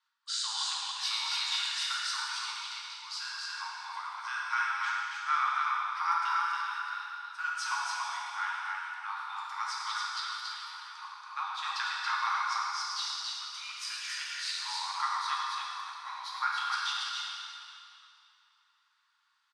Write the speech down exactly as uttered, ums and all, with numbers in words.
手术前前期之前的手术，不是是好不管，反正他他那他的这个超超一拍一拍，然后大致上是这样子。那我先讲一下发生什么事情。我第一次去的时候啊，刚好是有这种刚好是蛮蛮奇奇。